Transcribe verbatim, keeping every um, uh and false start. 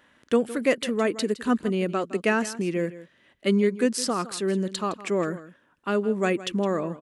Don't forget to write to the company about the gas meter, and your good socks are in the top drawer. I will write tomorrow.